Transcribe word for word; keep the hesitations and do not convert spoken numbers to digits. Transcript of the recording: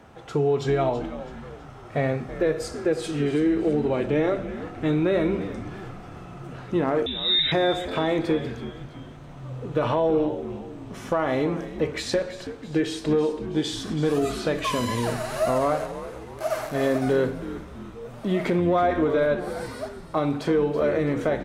towards the old. And that's, that's what you do all the way down. And then, you know, have painted the whole frame except this little, this middle section here, all right? And uh, you can wait with that until, uh, and in fact,